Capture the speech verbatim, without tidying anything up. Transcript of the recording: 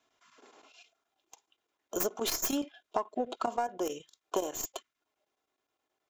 запусти покупка воды тест